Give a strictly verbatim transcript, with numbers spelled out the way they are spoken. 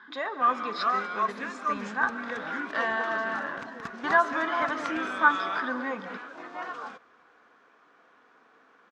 vazgeçti böyle bir isteğinden. Ee, biraz böyle hevesimiz sanki kırılıyor gibi.